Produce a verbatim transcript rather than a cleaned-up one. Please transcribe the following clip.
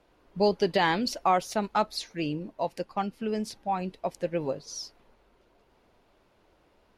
Both the dams are some upstream of the confluence point of the rivers.